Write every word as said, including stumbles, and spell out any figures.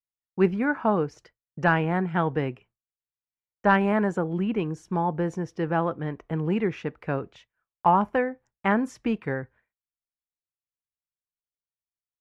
with your host, Diane Helbig. Diane is a leading small business development and leadership coach, author, and speaker